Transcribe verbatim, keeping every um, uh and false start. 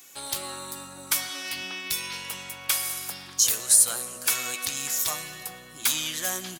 就算各一方，依然